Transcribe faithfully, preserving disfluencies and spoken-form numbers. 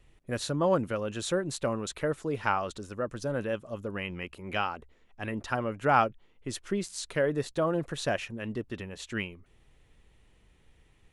In a Samoan village, a certain stone was carefully housed as the representative of the rain-making god, and in time of drought, his priests carried the stone in procession and dipped it in a stream.